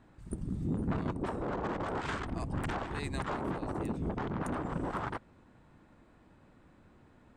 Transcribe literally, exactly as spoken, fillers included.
Ja, regnar framför allt till.